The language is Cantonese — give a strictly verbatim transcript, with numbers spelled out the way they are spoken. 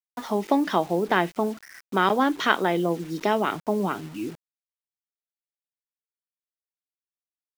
八號風球好大風，馬灣柏麗路而家橫風橫雨。